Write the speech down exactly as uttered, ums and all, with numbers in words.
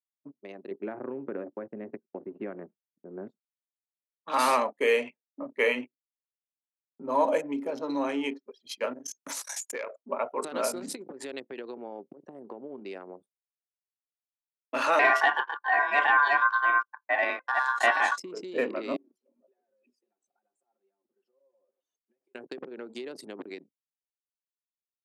mediante Classroom, pero después tenés exposiciones, ¿entendés? Ah, ok, ok. No, en mi caso no hay exposiciones. Este, No, no son afortunadamente. exposiciones, pero como puestas en común, digamos. Ajá, Sí, el sí, tema, ¿no? eh, no estoy porque no quiero, sino porque